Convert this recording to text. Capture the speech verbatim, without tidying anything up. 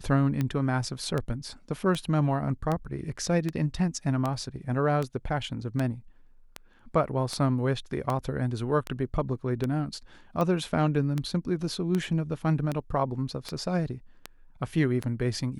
thrown into a mass of serpents, the first memoir on property excited intense animosity and aroused the passions of many. But while some wished the author and his work to be publicly denounced, others found in them simply the solution of the fundamental problems of society, a few even basing